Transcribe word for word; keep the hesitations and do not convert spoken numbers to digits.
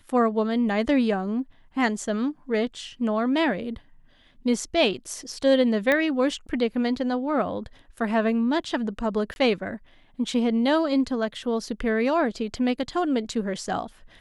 for a woman neither young, handsome, rich, nor married. Miss Bates stood in the very worst predicament in the world for having much of the public favor, and she had no intellectual superiority to make atonement to herself